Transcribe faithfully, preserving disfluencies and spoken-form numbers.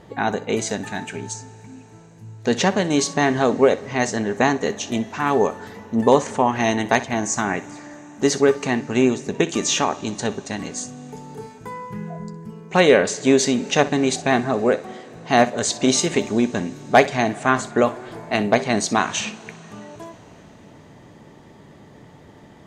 other Asian countries. The Japanese pen-hold grip has an advantage in power in both forehand and backhand side. This grip can produce the biggest shot in table tennis. Players using Japanese pen-hold grip have a specific weapon, backhand fast block and backhand smash.